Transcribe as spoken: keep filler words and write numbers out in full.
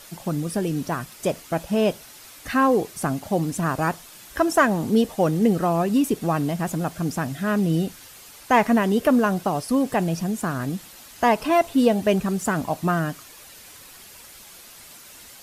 คนมุสลิมจากเจ็ดประเทศเข้าสังคมสหรัฐคำสั่งมีผลหนึ่งร้อยยี่สิบวันนะคะสำหรับคำสั่งห้ามนี้แต่ขณะนี้กำลังต่อสู้กันในชั้นศาลแต่แค่เพียงเป็นคำสั่งออกมา